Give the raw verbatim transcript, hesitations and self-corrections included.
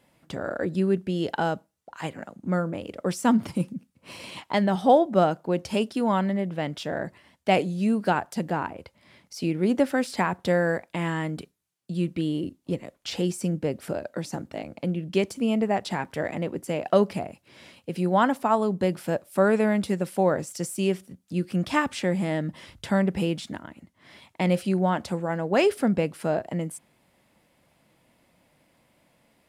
or you would be a, I don't know, mermaid or something. And the whole book would take you on an adventure that you got to guide. So you'd read the first chapter and you'd be, you know, chasing Bigfoot or something. And you'd get to the end of that chapter and it would say, okay, if you want to follow Bigfoot further into the forest to see if you can capture him, turn to page nine. And if you want to run away from Bigfoot and instead